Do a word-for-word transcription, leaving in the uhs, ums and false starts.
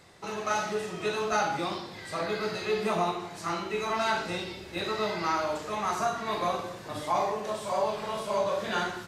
सूर्य देवताभ्य सर्वेभ्य देवेभ्य शांतिकरणार्थे एतत् अष्टमासात्मक सवृत सवस्त्र सदक्षिणा